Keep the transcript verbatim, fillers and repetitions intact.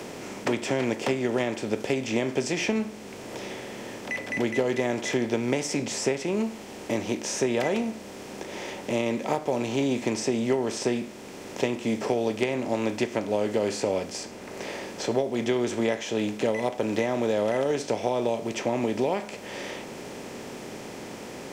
We turn the key around to the P G M position. We go down to the message setting and hit C A. And up on here you can see your receipt, thank you, call again on the different logo sides. So what we do is we actually go up and down with our arrows to highlight which one we'd like.